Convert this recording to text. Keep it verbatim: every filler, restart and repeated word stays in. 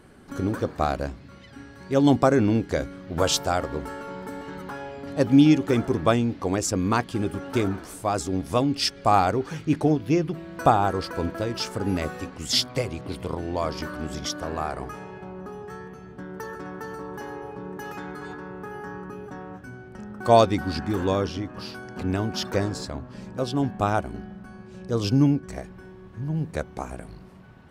que nunca para. Ele não para nunca, o bastardo. Admiro quem por bem com essa máquina do tempo faz um vão disparo e com o dedo para os ponteiros frenéticos, histéricos de relógio que nos instalaram. Códigos biológicos que não descansam, eles não param, eles nunca, nunca param.